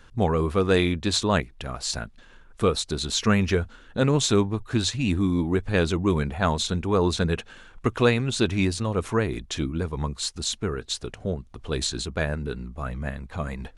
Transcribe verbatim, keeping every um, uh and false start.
Moreover, they disliked Arsène, first as a stranger, and also because he who repairs a ruined house and dwells in it proclaims that he is not afraid to live amongst the spirits that haunt the places abandoned by mankind.